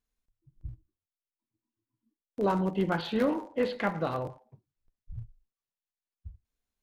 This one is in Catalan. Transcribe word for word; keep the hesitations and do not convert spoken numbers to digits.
La motivació és cabdal.